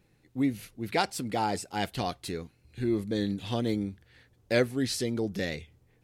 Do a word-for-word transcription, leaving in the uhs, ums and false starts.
we've we've got some guys I've talked to who have been hunting every single day